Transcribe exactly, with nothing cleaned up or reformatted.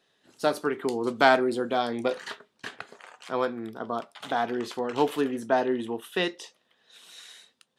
So that's pretty cool. The batteries are dying, but I went and I bought batteries for it. Hopefully these batteries will fit.